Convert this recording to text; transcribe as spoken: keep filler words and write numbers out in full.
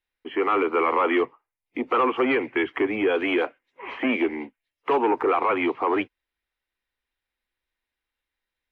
profesionales de la radio y para los oyentes que día a día siguen todo lo que la radio fabrica.